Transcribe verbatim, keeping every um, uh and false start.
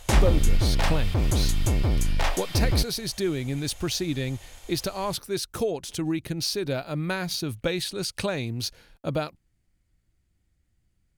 bogus claims. What Texas is doing in this proceeding is to ask this court to reconsider a mass of baseless claims about